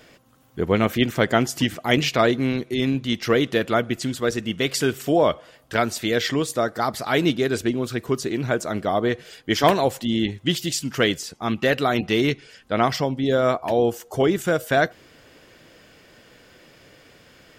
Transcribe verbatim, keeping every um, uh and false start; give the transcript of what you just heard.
Wir wollen auf jeden Fall ganz tief einsteigen in die Trade-Deadline beziehungsweise die Wechsel vor Transferschluss. Da gab es einige, deswegen unsere kurze Inhaltsangabe. Wir schauen auf die wichtigsten Trades am Deadline Day. Danach schauen wir auf Käufer, Verkäufer.